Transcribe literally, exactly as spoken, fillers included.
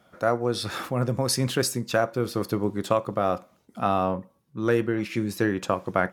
That was one of the most interesting chapters of the book. You talk about uh, labor issues there. You talk about